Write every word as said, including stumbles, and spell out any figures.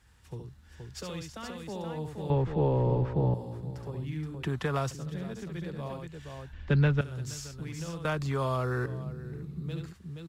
So it's time for for for for, for you to tell us a little bit about the Netherlands. We know that you are milk milk